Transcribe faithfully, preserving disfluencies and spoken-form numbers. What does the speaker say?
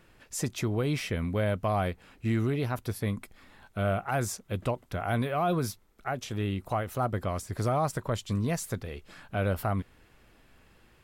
situation whereby you really have to think uh, as a doctor. And I was actually quite flabbergasted because I asked a question yesterday at a family